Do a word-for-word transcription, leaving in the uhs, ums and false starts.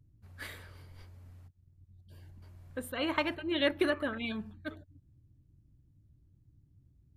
بس اي حاجة تانية غير كده تمام.